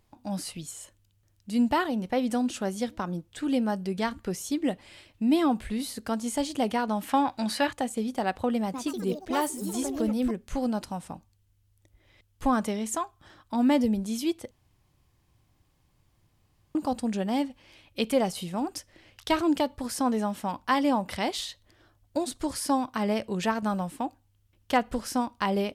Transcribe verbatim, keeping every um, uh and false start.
en Suisse. D'une part, il n'est pas évident de choisir parmi tous les modes de garde possibles, mais en plus, quand il s'agit de la garde enfant, on se heurte assez vite à la problématique des places disponibles pour notre enfant. Point intéressant, en mai deux mille dix-huit, le canton de Genève était la suivante, quarante-quatre pour cent des enfants allaient en crèche, onze pour cent allaient au jardin d'enfants, quatre pour cent allaient